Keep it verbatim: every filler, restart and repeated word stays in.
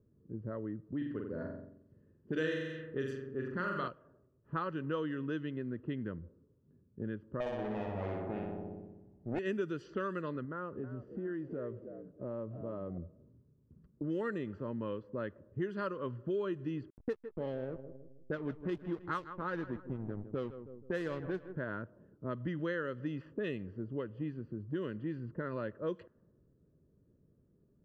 is how we, we put that. Today, it's, it's kind of about how to know you're living in the kingdom. And it's probably not how you think. The end of the Sermon on the Mount is a series of, of um, warnings almost, like here's how to avoid these pitfalls that would take you outside of the kingdom. So stay on this path. Uh, beware of these things is what Jesus is doing. Jesus is kind of like, okay,